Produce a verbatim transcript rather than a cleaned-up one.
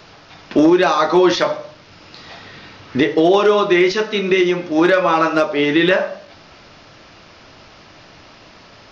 പൂരാഘോഷം. ഓരോ ദേശത്തിൻ്റെയും പൂരമാണെന്ന പേരിൽ